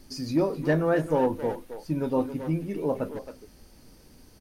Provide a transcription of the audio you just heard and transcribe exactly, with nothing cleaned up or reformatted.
decisió ja no és de l'autor, sinó del qui tingui la patència.